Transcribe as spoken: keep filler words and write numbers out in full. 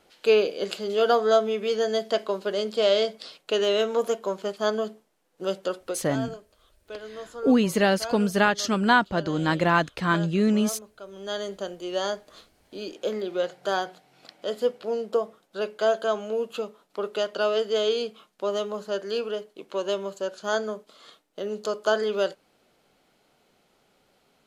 que el Señor habló a mi vida en esta conferencia es que debemos de confesar nuestros pecados. U izraelskom zračnom napadu na grad Khan Yunis ese punto recalca mucho porque a través de ahí podemos ser libres y podemos ser sanos en total libertad.